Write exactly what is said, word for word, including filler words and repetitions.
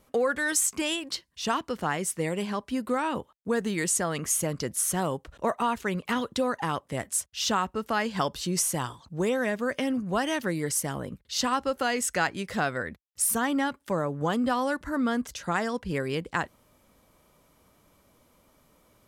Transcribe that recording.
order stage? Shopify's there to help you grow. Whether you're selling scented soap or offering outdoor outfits, Shopify helps you sell. Wherever and whatever you're selling, Shopify's got you covered. Sign up for a one dollar per month trial period at